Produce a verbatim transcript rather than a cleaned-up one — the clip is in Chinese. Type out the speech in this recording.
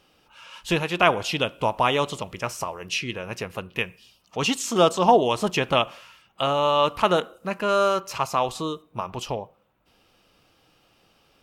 所以他就带我去了多巴佑这种比较少人去的那间分店。我去吃了之后，我是觉得呃，他的那个叉烧是蛮不错。